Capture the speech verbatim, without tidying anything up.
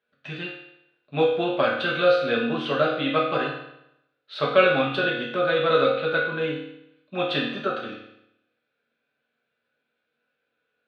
ଧୀରେ ମୋ ପୁଅ ପାଞ୍ଚ ଗ୍ଲାସ ଲେମ୍ବୁ ସୋଡ଼ା ପିଇବା ପରେ ସକାଳେ ମଞ୍ଚରେ ଗୀତ ଗାଇବାର ଦକ୍ଷତାକୁ ନେଇ ମୁଁ ଚିନ୍ତିତ ଥିଲି।